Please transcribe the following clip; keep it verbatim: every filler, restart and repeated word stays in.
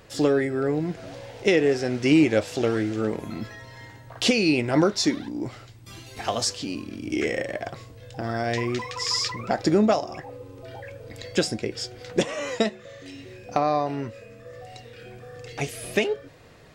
Flurry room. It is indeed a flurry room. Key number two. Palace key. Yeah. Alright. Back to Goombella. Just in case. um, I think